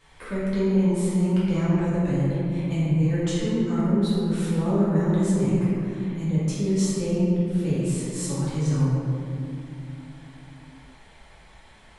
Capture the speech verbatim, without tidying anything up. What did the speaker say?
crept in and sank down by the bed, and there two arms were flung around his neck, and a tear-stained face sought his own.